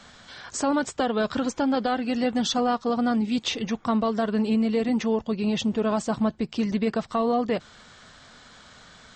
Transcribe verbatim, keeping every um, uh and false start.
Саламатсыздарбы? Кыргызстанда дарыгерлердин шалаакылыгынан ВИЧ жуккан балдардын энелерин Жогорку кеңештин төрагасы Ахматбек Келдибеков кабыл алды.